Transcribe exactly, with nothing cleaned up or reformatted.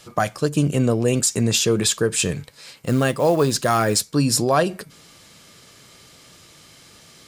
by clicking in the links in the show description. And like always, guys, please like,